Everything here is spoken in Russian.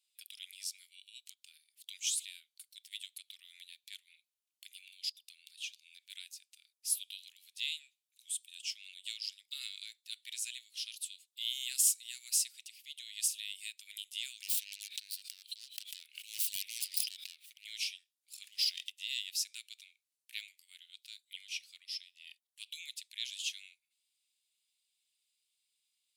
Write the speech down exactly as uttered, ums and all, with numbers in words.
который не из моего опыта, в том числе какое-то видео, которое у меня первым понемножку там начало набирать, это сто долларов в день. Господи, о чем оно? Я уже не... А, о, о перезаливах шорцов. И я, я во всех этих видео, если я этого не делал, если не очень хорошая идея, я всегда об этом прямо говорю, это не очень хорошая идея. Подумайте, прежде чем